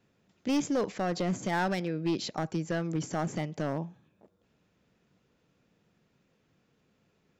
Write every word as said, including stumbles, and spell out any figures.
Please look for Jessia when you reach Autism Resource Centre.